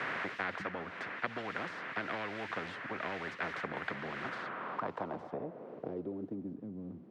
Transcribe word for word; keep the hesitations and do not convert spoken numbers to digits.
We ask about a bonus, and all workers will always ask about a bonus. I cannot say. I don't think it's ever